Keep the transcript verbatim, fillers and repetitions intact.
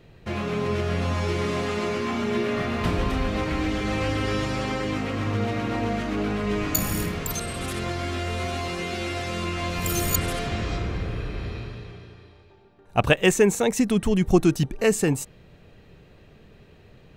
Après S N cinq, c'est au tour du prototype S N six.